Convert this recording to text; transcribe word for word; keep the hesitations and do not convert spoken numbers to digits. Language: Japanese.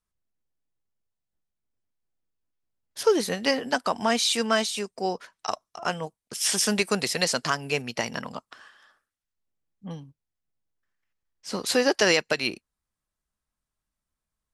そうですね。で、なんか毎週毎週こう、あ、あの、進んでいくんですよね。その単元みたいなのが。うん。そう、それだったらやっぱり